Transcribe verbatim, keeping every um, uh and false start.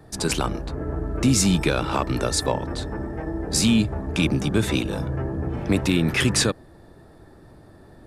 Das Land. Die Sieger haben das Wort. Sie geben die Befehle. Mit den Kriegsverbrechen